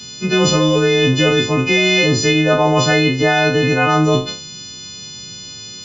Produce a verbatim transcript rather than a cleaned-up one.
Yo soy Jordi Fortín, enseguida vamos a ir ya desgranando